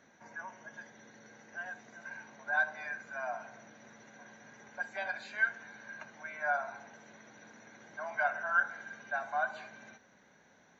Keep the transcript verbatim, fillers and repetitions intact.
Still, I just, uh, well, that is, uh, that's the end of the shoot. We, uh, no one got hurt that much.